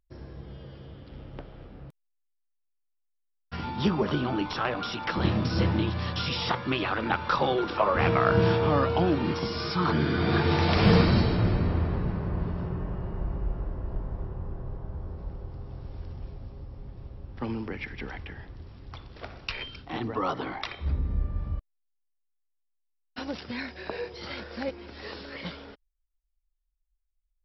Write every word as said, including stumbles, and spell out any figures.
You were the only child she claimed, Sydney. She shut me out in the cold forever. Her own son. Roman Bridger, director. And brother. I was there to say,